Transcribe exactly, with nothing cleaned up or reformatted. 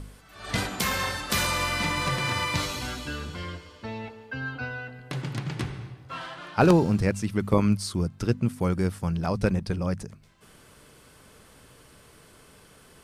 Hallo und herzlich willkommen zur dritten Folge von Lauter nette Leute.